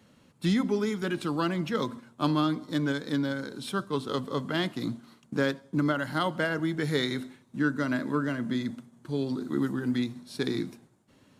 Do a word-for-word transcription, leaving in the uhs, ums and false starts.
Do you believe that it's a running joke among in the in the circles of, of banking that no matter how bad we behave, you're gonna we're gonna be pulled, we're gonna be saved?